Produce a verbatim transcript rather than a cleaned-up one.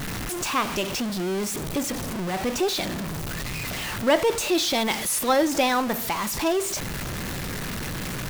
tactic to use is repetition. Repetition slows down the fast-paced